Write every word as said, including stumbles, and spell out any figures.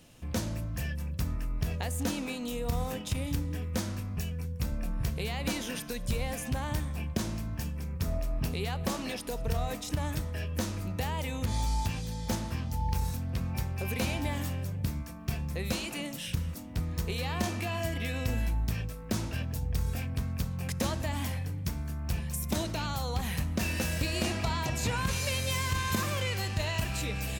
а с ними не очень. Я вижу, что тесно, я помню, что прочно дарю время. Видишь, я горю. Кто-то спутал и поджег меня. Риведерчи,